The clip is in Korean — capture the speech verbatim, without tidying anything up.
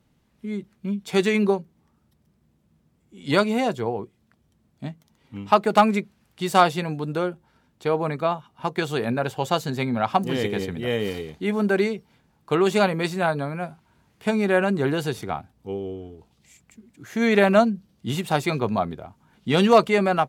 이, 이 최저임금 이야기해야죠. 예? 음. 학교 당직 기사 하시는 분들 제가 보니까 학교에서 옛날에 소사 선생님이랑 한 분씩 예, 했습니다. 예, 예, 예. 이분들이 근로시간이 몇이냐면 평일에는 열여섯 시간, 오. 휴일에는 이십사 시간 근무합니다. 연휴가 끼면